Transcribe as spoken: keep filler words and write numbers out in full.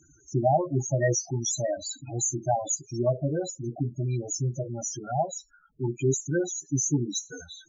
festival ofereix concerts, recitals i òperes de companyies internacionals, orquestres i solistes.